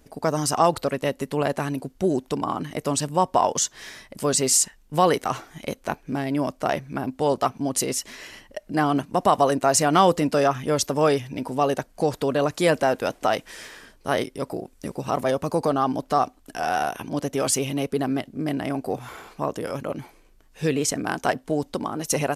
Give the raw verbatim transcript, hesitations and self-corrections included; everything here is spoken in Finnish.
kuka tahansa auktoriteetti tulee tähän niin kuin puuttumaan, että on se vapaus, että voi siis valita, että mä en juo tai mä en polta, mutta siis nämä on vapaa-valintaisia nautintoja, joista voi niin kuin valita kohtuudella kieltäytyä tai, tai joku, joku harva jopa kokonaan, mutta, ää, mutta jo siihen ei pidä mennä jonkun valtiojohdon hölisemään tai puuttumaan, että se herättää